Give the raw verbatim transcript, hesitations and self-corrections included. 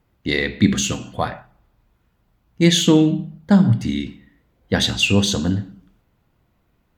也必不损坏。耶稣到底要想说什么呢？